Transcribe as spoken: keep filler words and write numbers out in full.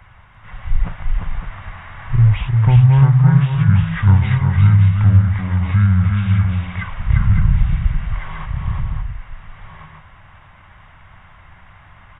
Установи сейчас Windows десять.